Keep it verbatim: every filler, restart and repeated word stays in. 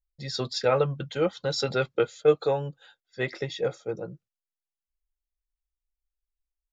die sozialen Bedürfnisse der Bevölkerung wirklich erfüllen.